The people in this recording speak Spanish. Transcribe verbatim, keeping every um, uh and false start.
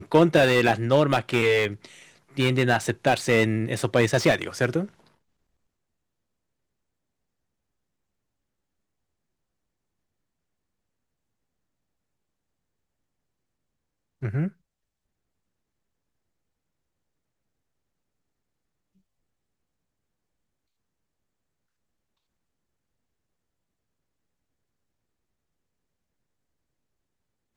contra de las normas que tienden a aceptarse en esos países asiáticos, ¿cierto? Ujú.